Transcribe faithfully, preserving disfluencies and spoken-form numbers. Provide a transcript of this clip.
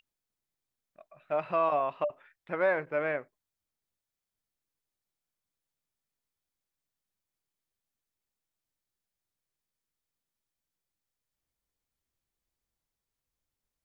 تمام تمام.